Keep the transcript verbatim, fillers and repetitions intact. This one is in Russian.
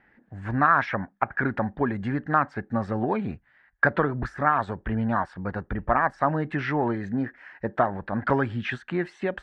в нашем открытом поле девятнадцать нозологий, которых бы сразу применялся бы этот препарат. Самые тяжелые из них это вот онкологические все